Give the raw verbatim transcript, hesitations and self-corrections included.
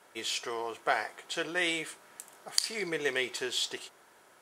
these straws back to leave a few millimeters sticking.